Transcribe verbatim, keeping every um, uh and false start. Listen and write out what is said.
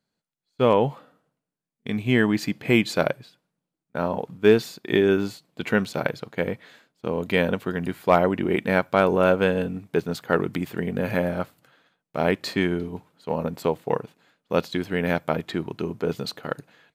So in here we see page size. Now this is the trim size, okay? So again, if we're going to do flyer, we do eight and a half by eleven. Business card would be three and a half by two, so on and so forth. So let's do three and a half by two. We'll do a business card.